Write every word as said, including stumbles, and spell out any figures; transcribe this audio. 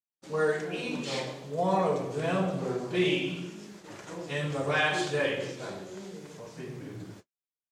where each one of them will be in the last days.